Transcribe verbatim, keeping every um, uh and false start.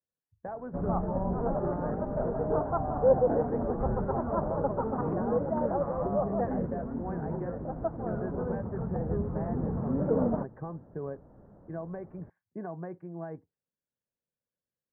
That was the wrong At that point, I guess, you know, there's a method to his madness when it comes to it. You know, making, you know, making like